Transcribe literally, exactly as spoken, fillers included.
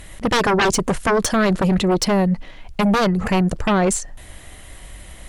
The beggar waited the full time for him to return, and then claimed the prize.